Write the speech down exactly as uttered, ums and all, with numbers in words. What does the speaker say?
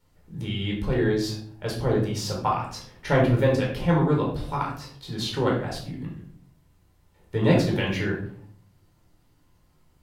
The players, as part of the Sabbat, tried to prevent a Camarilla plot to destroy Rasputin. The next adventure